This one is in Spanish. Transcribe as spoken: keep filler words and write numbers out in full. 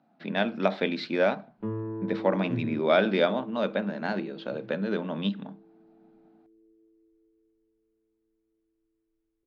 Al final, la felicidad de forma individual, digamos, no depende de nadie, o sea, depende de uno mismo.